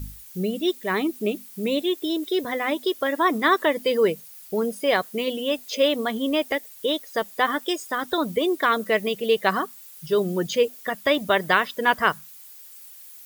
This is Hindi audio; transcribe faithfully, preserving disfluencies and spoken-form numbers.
मेरी क्लाइंट ने मेरी टीम की भलाई की परवाह ना करते हुए उनसे अपने लिए छह महीने तक एक सप्ताह के सातों दिन काम करने के लिए कहा, जो मुझे कतई बर्दाश्त न था।